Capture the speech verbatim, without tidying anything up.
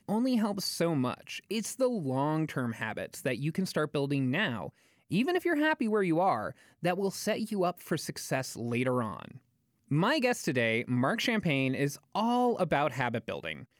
only helps so much. It's the long-term habits that you can start building now, even if you're happy where you are, that will set you up for success later on. My guest today, Marc Champagne, is all about habit building.